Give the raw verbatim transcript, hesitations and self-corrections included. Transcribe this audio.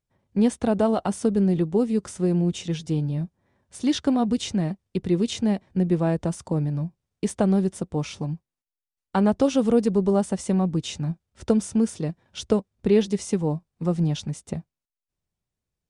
не страдала особенной любовью к своему учреждению, слишком обычное и привычное набивает оскомину и становится пошлым. Она тоже вроде бы была совсем обычна, в том смысле, что, прежде всего, во внешности.